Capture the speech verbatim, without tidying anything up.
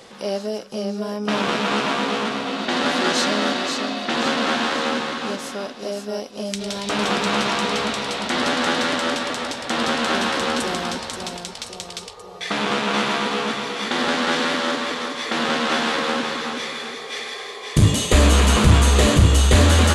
Ever in my mind, vision, you're forever in my mind.